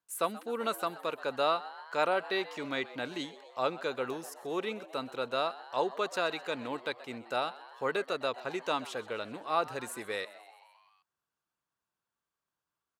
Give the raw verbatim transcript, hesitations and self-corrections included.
ಸಂಪೂರ್ಣ ಸಂಪರ್ಕದ ಕರಾಟೆ ಕ್ಯುಮೈಟ್ನಲ್ಲಿ, ಅಂಕಗಳು ಸ್ಕೋರಿಂಗ್ ತಂತ್ರದ ಔಪಚಾರಿಕ ನೋಟಕ್ಕಿಂತ ಹೊಡೆತದ ಫಲಿತಾಂಶಗಳನ್ನು ಆಧರಿಸಿವೆ.